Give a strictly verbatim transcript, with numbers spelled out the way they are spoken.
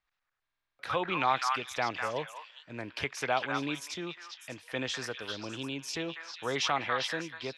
Kobe Knox gets downhill and then kicks it out when he needs to and finishes at the rim when he needs to. Rayshawn Harrison gets